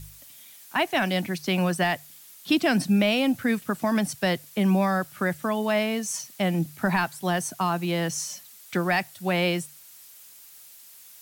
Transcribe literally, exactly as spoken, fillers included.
I found interesting was that ketones may improve performance, but in more peripheral ways and perhaps less obvious direct ways.